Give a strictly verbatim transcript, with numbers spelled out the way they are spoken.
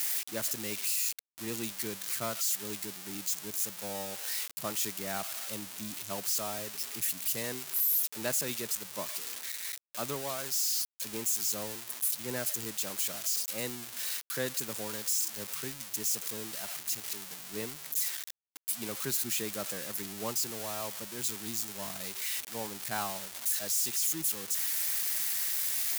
You have to make really good cuts, really good reads with the ball, punch a gap, and beat help side if you can. And that's how you get to the bucket. Otherwise, against the zone, you're going to have to hit jump shots. And credit to the Hornets, they're pretty disciplined at protecting the rim. You know, Chris Boucher got there every once in a while, but there's a reason why Norman Powell has six free throws.